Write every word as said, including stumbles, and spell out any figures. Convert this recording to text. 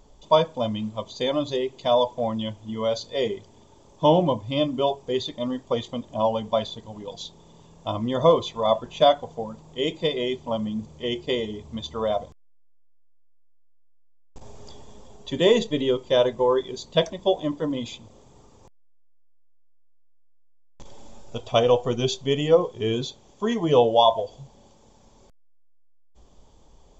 by Fleming of San Jose, California, U S A, home of hand-built basic and replacement alloy bicycle wheels. I'm your host, Robert Shackelford, aka Fleming, aka Mister Rabbit. Today's video category is technical information. The title for this video is Freewheel Wobble.